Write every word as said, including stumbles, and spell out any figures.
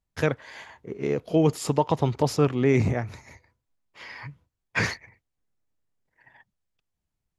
خير. إيه، قوة الصداقة تنتصر ليه يعني؟